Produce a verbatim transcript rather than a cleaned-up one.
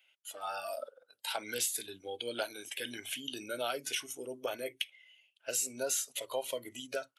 فاتحمست للموضوع اللي احنا نتكلم فيه، لان انا عايز اشوف اوروبا هناك. حاسس الناس ثقافة جديدة